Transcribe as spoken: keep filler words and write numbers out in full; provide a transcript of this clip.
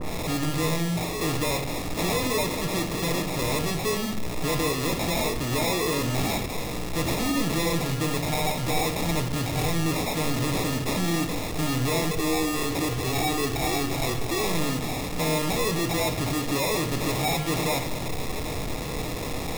Stephen James is that Clay likes to take credit for everything, whether it works out well or not. But Stephen James has been the top guy kind of behind this transition to the run-oriented, grounded-on type feeling. And my other job to do the other is to have this off